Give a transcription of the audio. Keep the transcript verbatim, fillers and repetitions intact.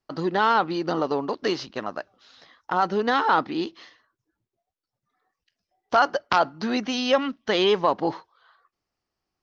അധുനാപി എന്നുള്ളതുകൊണ്ട് ഉദ്ദേശിക്കുന്നത്. അധുനാപി തദ് അദ്വിതീയം തേ വപു,